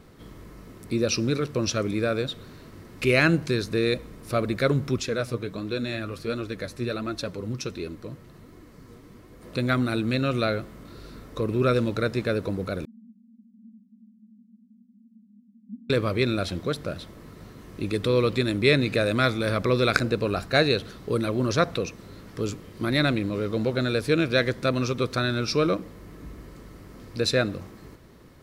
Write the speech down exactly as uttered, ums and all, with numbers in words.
y de asumir responsabilidades que antes de fabricar un pucherazo que condene a los ciudadanos de Castilla-La Mancha por mucho tiempo, tengan al menos la cordura democrática de convocar el... les va bien en las encuestas y que todo lo tienen bien y que además les aplaude la gente por las calles o en algunos actos, pues mañana mismo que convoquen elecciones, ya que estamos nosotros tan en el suelo, deseando.